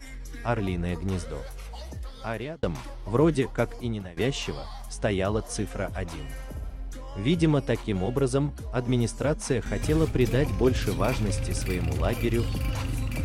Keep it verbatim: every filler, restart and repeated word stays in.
Орлиное гнездо. А рядом, вроде как и ненавязчиво, стояла цифра один. Видимо, таким образом администрация хотела придать больше важности своему лагерю